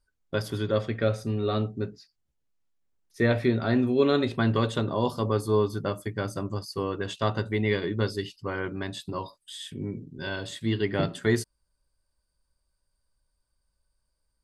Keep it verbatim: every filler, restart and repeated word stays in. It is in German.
Weißt du, Südafrika ist ein Land mit sehr vielen Einwohnern. Ich meine Deutschland auch, aber so Südafrika ist einfach so, der Staat hat weniger Übersicht, weil Menschen auch sch äh, schwieriger trace